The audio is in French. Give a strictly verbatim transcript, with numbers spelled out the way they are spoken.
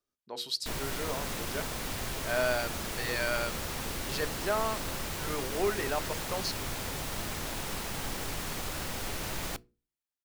dans son style de jeu, hein, je veux dire. Euh, mais euh, j'aime bien le rôle et l'importance que